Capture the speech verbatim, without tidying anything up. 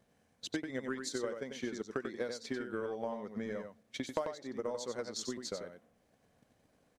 Speaking of Ritsu, I think she is a pretty S-tier girl along with Mio. She's feisty but also has a sweet side.